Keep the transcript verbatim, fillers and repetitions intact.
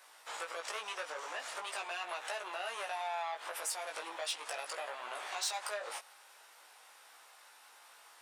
De vreo trei mii de volume. Bunica mea maternă era profesoară de limba și literatura română, așa că